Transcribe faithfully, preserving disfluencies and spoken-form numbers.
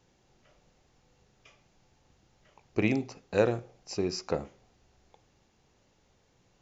принт эра цска